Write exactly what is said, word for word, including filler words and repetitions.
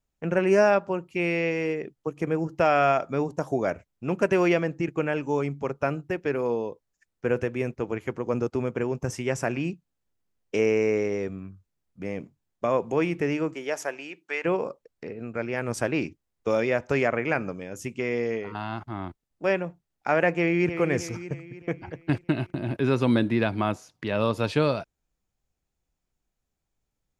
En realidad porque, porque me gusta, me gusta jugar. Nunca te voy a mentir con algo importante, pero, pero te miento. Por ejemplo, cuando tú me preguntas si ya salí, eh, bien, va- voy y te digo que ya salí, pero en realidad no salí. Todavía estoy arreglándome, así que Ajá. bueno, habrá que vivir con eso. Esas son mentiras más piadosas. Yo